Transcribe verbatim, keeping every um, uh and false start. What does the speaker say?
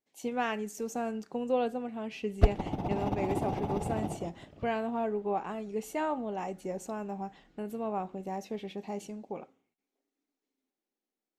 起码你就算工作了这么长时间，也能每个小时都算钱。不然的话，如果按一个项目来结算的话，那这么晚回家确实是太辛苦了。